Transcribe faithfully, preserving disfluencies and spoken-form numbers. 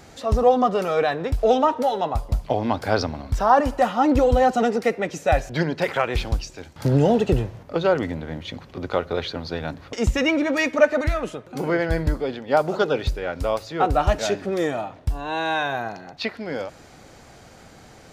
Hazır olmadığını öğrendik. Olmak mı olmamak mı? Olmak her zaman olmak. Tarihte hangi olaya tanıklık etmek istersin? Dünü tekrar yaşamak isterim. Ne oldu ki dün? Özel bir gündü benim için. Kutladık, arkadaşlarımızla eğlendik. İstediğin gibi bıyık bırakabiliyor musun? Bu benim en büyük acım. Ya bu kadar işte yani. Dahası yok. Ha, daha yani. Çıkmıyor. Ha. Çıkmıyor.